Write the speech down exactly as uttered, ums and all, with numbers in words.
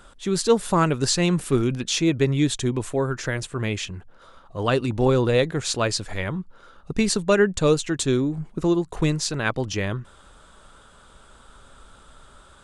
She was still fond of the same food that she had been used to before her transformation, a lightly boiled egg or slice of ham, a piece of buttered toast or two, with a little quince and apple jam.